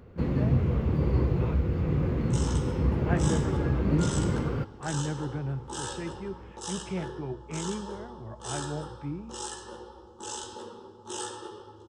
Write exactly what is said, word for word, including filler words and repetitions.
I'm never gonna leave you. I'm never gonna forsake you. You can't go anywhere where I won't be.